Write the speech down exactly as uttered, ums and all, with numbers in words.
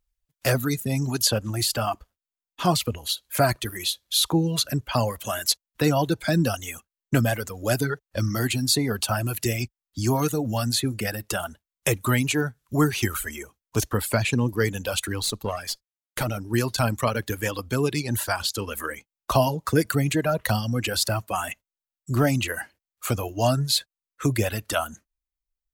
everything would suddenly stop. Hospitals, factories, schools, and power plants, they all depend on you. No matter the weather, emergency, or time of day, you're the ones who get it done. At Grainger, we're here for you with professional-grade industrial supplies. Count on real-time product availability and fast delivery. Call, click Grainger dot com, or just stop by. Grainger, for the ones who get it done.